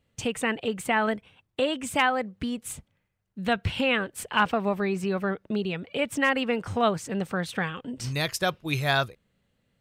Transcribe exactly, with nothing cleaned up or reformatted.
takes on egg salad. Egg salad beats the pants off of Over Easy Over Medium. It's not even close in the first round. Next up, we have